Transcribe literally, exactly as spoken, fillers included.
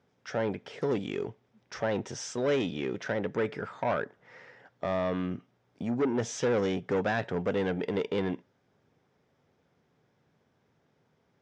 trying to kill you, trying to slay you, trying to break your heart, um, you wouldn't necessarily go back to him, but in a, in a, in